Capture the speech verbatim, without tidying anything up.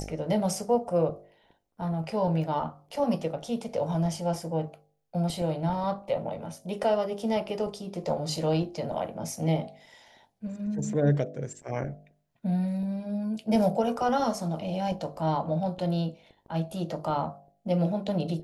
ですけど、でもすごく、あの、興味が、興味っていうか聞いててお話はすごい面白いなって思います。理解はできないけど聞いてて面白いっていうのはありますね。うーそれは良ん。かったです。はい。うーん。でもこれからその エーアイ とか、もう本当に アイティー とか、でも本当に理